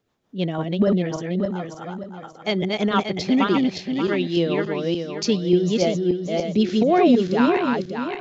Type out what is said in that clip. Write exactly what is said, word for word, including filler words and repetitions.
you know, and winners are winners and an opportunity for you to use it before you die.